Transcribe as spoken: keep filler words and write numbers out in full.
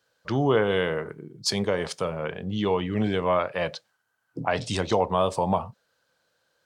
Du øh, tænker efter ni år i Unilever, at ej, de har gjort meget for mig.